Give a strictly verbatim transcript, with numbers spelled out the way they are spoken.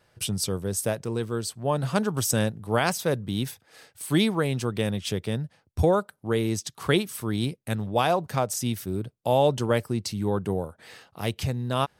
service that delivers one hundred percent grass-fed beef, free-range organic chicken, pork raised crate-free, and wild-caught seafood, all directly to your door. I cannot